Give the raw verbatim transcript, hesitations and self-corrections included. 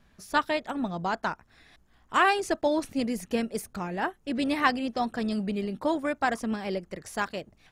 sakit ang mga bata. Ayon sa post ni Rizgem Escala, ibinahagi nito ang kanyang biniling cover para sa mga electric socket.